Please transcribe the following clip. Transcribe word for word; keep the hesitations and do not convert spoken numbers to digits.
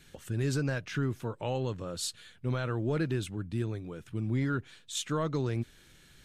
And isn't that true for all of us, no matter what it is we're dealing with? When we're struggling